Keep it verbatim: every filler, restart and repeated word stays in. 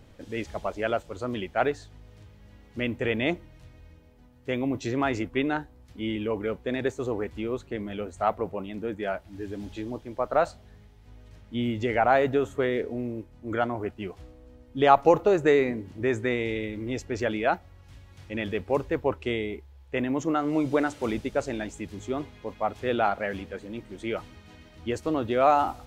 de discapacidad de las fuerzas militares. Me entrené, tengo muchísima disciplina y logré obtener estos objetivos que me los estaba proponiendo desde, desde muchísimo tiempo atrás, y llegar a ellos fue un, un gran objetivo. Le aporto desde, desde mi especialidad en el deporte, porque tenemos unas muy buenas políticas en la institución por parte de la rehabilitación inclusiva, y esto nos lleva